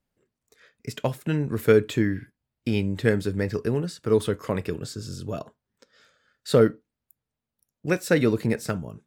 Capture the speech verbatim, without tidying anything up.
It's often referred to in terms of mental illness, but also chronic illnesses as well. So let's say you're looking at someone